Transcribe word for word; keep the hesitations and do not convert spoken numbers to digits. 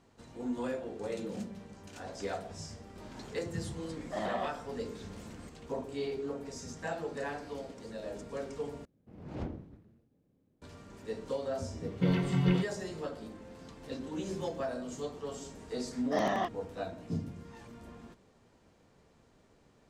un nuevo vuelo a Chiapas. Este es un trabajo de equipo, porque lo que se está logrando en el aeropuerto de todas y de todos, como ya se dijo aquí, el turismo para nosotros es muy importante.